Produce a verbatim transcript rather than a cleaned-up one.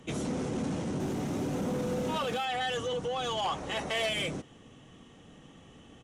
Oh, the guy had his little boy along. Hey.